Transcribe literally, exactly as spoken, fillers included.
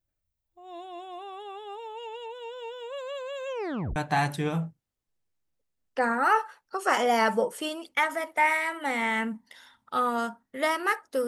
Avatar chưa? Có, có phải là bộ phim Avatar mà ờ, ra mắt từ